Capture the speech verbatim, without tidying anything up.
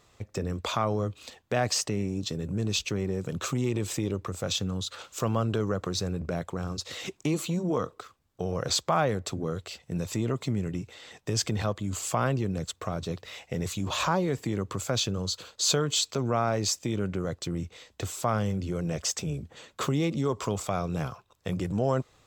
and empower backstage and administrative and creative theater professionals from underrepresented backgrounds. If you work or aspire to work in the theater community, this can help you find your next project. And if you hire theater professionals, search the Rise Theater Directory to find your next team. Create your profile now and get more